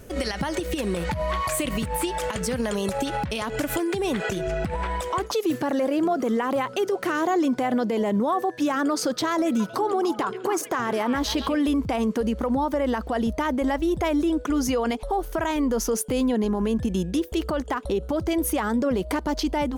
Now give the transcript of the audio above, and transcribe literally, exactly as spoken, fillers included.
della Val di Fiemme. Servizi, aggiornamenti e approfondimenti. Oggi vi parleremo dell'area Educare all'interno del nuovo piano sociale di comunità. Quest'area nasce con l'intento di promuovere la qualità della vita e l'inclusione, offrendo sostegno nei momenti di difficoltà e potenziando le capacità educative